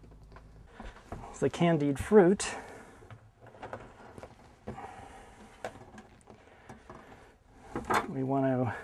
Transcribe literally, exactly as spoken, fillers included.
the candied fruit. We want to